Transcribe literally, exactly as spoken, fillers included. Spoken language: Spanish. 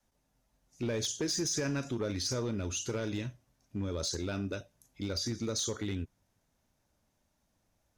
La especie se ha naturalizado en Australia, Nueva Zelanda y las Islas Sorling.